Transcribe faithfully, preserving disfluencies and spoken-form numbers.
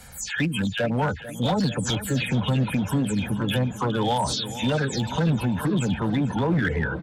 Treatments that work. One is a prescription clinically proven to prevent further loss. The other is clinically proven to regrow your hair.